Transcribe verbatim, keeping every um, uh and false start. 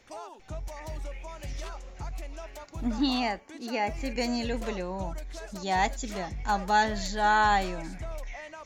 Нет, я тебя не люблю. Я тебя обожаю.